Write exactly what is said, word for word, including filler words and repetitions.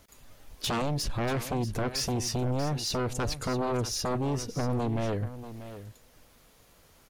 James Harvey Duxie Senior served as Culver City's only mayor.